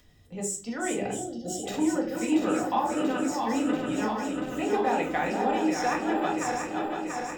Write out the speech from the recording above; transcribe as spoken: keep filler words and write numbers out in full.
hysteria, this tour fever, off and on streaming, you know, think about it, guys, what do you sacrifice?